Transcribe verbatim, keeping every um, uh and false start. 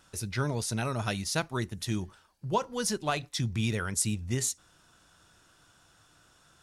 As a journalist, and I don't know how you separate the two, what was it like to be there and see this